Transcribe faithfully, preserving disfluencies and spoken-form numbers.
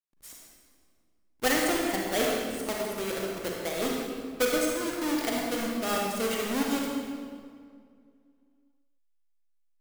When I say template, it's obviously a little bit vague, but this can include anything from social media